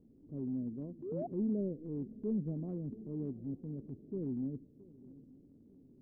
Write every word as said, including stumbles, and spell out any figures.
pełnego, o ile w tym, że mają swoje znaczenie kościelne,